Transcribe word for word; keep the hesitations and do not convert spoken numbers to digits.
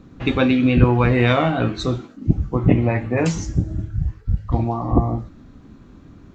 multiple email over here, also putting like this, comma